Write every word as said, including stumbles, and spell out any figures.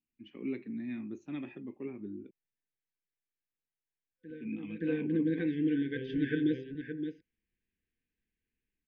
مش هقول لك ان هي، بس انا بحب اكلها بال ان لا عملتها بيني وبينك انا عمري ما جاتش. انا احب مثلا انا احب مثلا